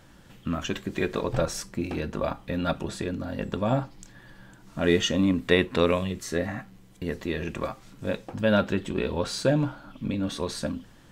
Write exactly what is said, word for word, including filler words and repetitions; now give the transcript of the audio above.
Na všetky tieto otázky je dva. jedna plus jedna je dva. A riešením tejto rovnice je tiež dva. dva na tretiu je osem, minus osem